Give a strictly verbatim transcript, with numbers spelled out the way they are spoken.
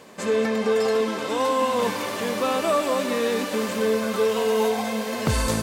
زندم آه که برای تو زندم